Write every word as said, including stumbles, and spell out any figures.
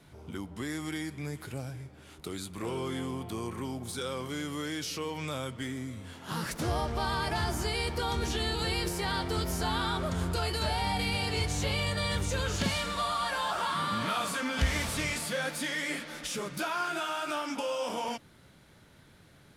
Любив рідний край, той зброю до рук взяв і вийшов на бій. А хто паразитом живився тут сам, той двері відчинив чужим ворогам. На землі цій святій, що дана нам Богом,